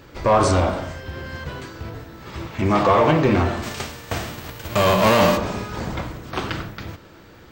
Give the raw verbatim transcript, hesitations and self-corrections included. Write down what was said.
Պարզ է։ Հիմա կարող ենք գնալ։ Արա։